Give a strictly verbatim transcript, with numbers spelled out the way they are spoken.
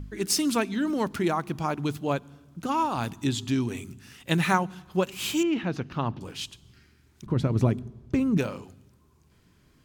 It seems like you're more preoccupied with what God is doing and how what he has accomplished. Of course, I was like, bingo.